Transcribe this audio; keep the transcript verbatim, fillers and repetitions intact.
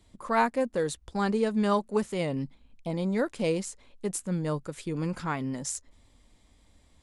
Crack it, there's plenty of milk within, and in your case, it's the milk of human kindness.